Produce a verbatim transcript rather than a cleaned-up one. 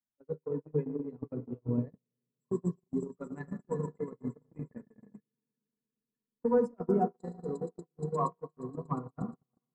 अगर कोई भी वैल्यू यहाँ पर दिया हुआ है तो जीरो करना है और उसके वजह से प्रिंट कर देना है। तो बस अभी आप चेक करोगे तो जो आपको प्रॉब्लम आ रहा था